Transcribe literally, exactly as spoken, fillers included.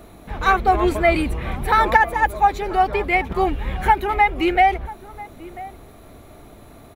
Ավտոբուսներից ցանկացած խոչընդոտի դեպքում խնդրում եմ դիմել